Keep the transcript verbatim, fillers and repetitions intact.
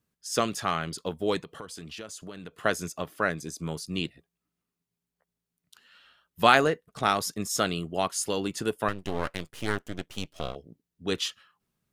sometimes avoid the person just when the presence of friends is most needed. Violet, Klaus, and Sunny walked slowly to the front door and peered through the peephole, which